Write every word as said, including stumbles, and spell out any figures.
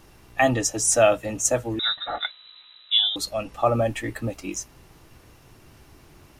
Anders has served in several roles on parliamentary committees.